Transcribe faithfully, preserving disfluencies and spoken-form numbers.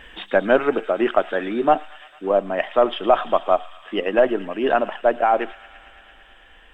يستمر بطريقة سليمة وما يحصلش لخبطة في علاج المريض. أنا بحتاج أعرف